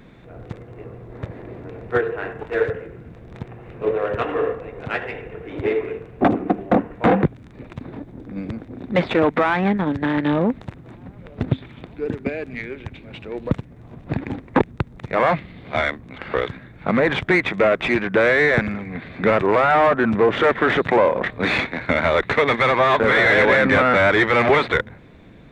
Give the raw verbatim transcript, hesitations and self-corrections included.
the first time in Syracuse. So there are a number of things, and I think it could be able to do more. Mm-hmm. Mister O'Brien on nine oh. Good or bad news, it's Mister O'Brien. Hello? I'm Fred. I made a speech about you today and got loud and vociferous applause. Well, it couldn't have been about so me. You wouldn't get my... that, even in Worcester.